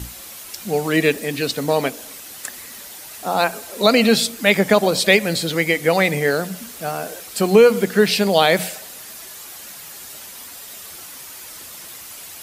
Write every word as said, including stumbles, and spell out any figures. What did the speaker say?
We'll read it in just a moment. Uh, let me just make a couple of statements as we get going here. Uh, to live the Christian life